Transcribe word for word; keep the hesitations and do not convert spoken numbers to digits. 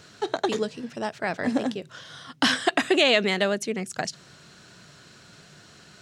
be looking for that forever. Thank you. Okay, Amanda, what's your next question?